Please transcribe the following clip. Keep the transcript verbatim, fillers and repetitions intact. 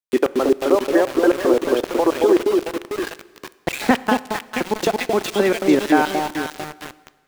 Y to pan Rob veo pues por los tuyos. Mucho, mucho divertido.